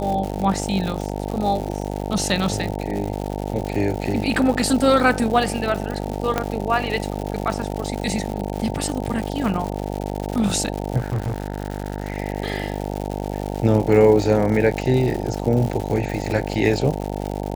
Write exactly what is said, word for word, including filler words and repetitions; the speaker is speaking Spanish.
como asilos. Es como, no sé, no sé. Ok, ok, ok. Y, y como que son todo el rato iguales. El de Barcelona es como todo el rato igual y de hecho como que pasas por sitios y es como, ¿ya he pasado por aquí o no? No lo sé. No, pero o sea, mira que es como un poco difícil aquí eso,